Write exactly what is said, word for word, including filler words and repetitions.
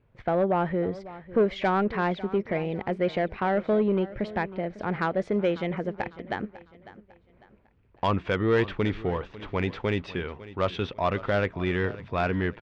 fellow Wahoos who have strong ties with Ukraine as they share powerful, unique perspectives on how this invasion has affected them. On February twenty-fourth, twenty twenty-two, Russia's autocratic leader, Vladimir